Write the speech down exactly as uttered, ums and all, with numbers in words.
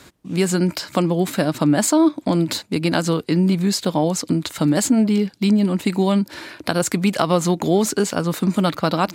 Wir sind von Beruf her Vermesser und wir gehen also in die Wüste raus und vermessen die Linien und Figuren. Da das Gebiet aber so groß ist, also fünfhundert Quadratkilometer,